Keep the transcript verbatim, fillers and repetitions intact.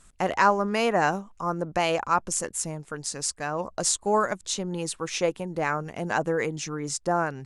At Alameda, on the bay opposite San Francisco, a score of chimneys were shaken down and other injuries done.